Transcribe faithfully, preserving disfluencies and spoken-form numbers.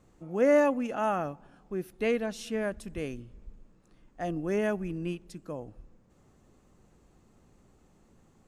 where we are with data shared today and where we need to go.